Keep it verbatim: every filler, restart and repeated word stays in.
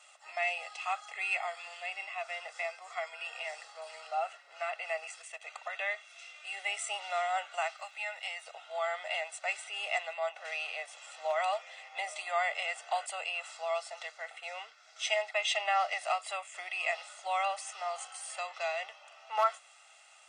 My top three are Moonlight in Heaven, Bamboo Harmony, and Rolling Love, not in any specific order. Uve Saint Laurent Black Opium is warm and spicy, and the Mon Paris is floral. Miss Dior is also a floral scented perfume. Chance by Chanel is also fruity and floral, smells so good. More